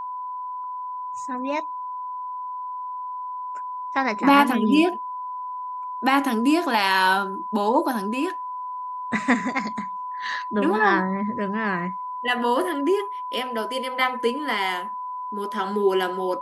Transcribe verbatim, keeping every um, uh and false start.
Sao biết? Sao lại chả Ba thằng gì? điếc. Ba thằng điếc là bố của thằng điếc. Đúng Đúng không? rồi, đúng rồi. Là bố thằng điếc. Em đầu tiên em đang tính là một thằng mù là một